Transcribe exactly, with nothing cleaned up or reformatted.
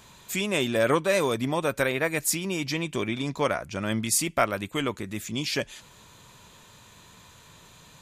Fine il rodeo è di moda tra i ragazzini e i genitori li incoraggiano. N B C parla di quello che definisce